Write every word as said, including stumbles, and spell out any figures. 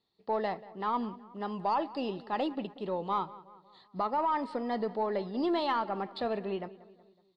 போல நாம் நம் வாழ்க்கையில் கடைபிடிக்கிறோமா? பகவான் சொன்னது போல இனிமையாக மற்றவர்களிடம்